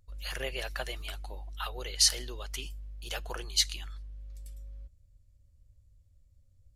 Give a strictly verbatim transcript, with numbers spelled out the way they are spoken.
Errege Akademiako agure zaildu bati irakurri nizkion.